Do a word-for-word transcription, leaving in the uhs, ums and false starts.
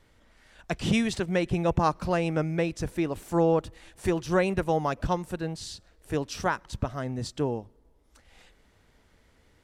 Accused of making up our claim and made to feel a fraud, feel drained of all my confidence, feel trapped behind this door.